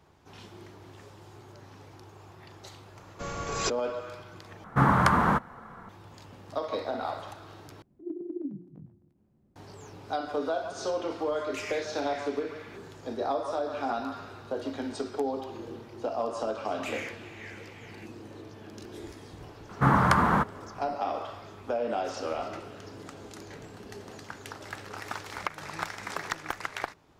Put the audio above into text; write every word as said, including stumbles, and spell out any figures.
Good. Okay, and out. And for that sort of work, it's best to have the whip in the outside hand that you can support the outside hind leg. And out. Very nice, Laura.